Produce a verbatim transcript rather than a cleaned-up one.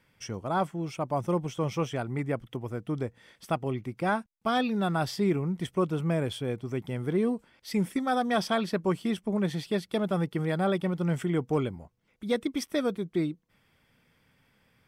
δημοσιογράφους, από ανθρώπους των social media που τοποθετούνται στα πολιτικά, πάλι να ανασύρουν τις πρώτες μέρες του Δεκεμβρίου συνθήματα μιας άλλης εποχής που έχουν σε σχέση και με τα Δεκεμβριανά αλλά και με τον εμφύλιο πόλεμο. Γιατί πιστεύετε ότι